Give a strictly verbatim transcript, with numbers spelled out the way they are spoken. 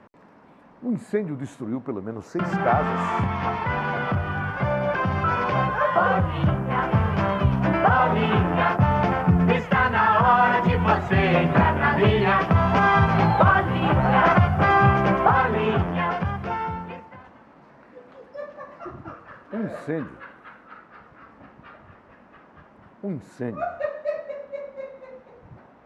O incêndio destruiu pelo menos seis casas. Bolinha, bolinha, está na hora de você entrar na linha. Bolinha, bolinha. Um incêndio. Um incêndio.